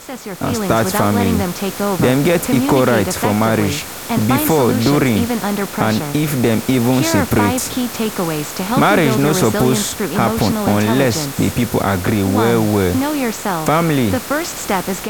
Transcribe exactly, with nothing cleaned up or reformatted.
and start family. Them get equal rights for marriage before, during, and if them even separate. Marriage no suppose happen unless the people agree well well. Family. The first step is